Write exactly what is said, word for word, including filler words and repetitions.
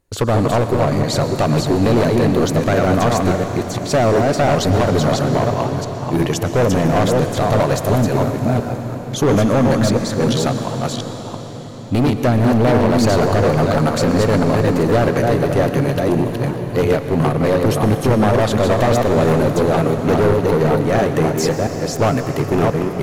Sodan alkuvaiheessa tammikuun neljänteentoista päivään asti sää oli pääosin harvinaisen vapaa, yhdestä kolmeen astetta tavallista lämpöä. Suomen onneksi voisi sanoa. Nimittäin hän lauhalla säällä kadonnan kannaksen merenlahdet ja järvet eivät jäätyneitä ilmoitteen, eikä puna-armeija pystynyt tuomaan raskailla taisteluajoneuvojaan ja joukkojaan jääteitse, vaan ne piti kuljettaa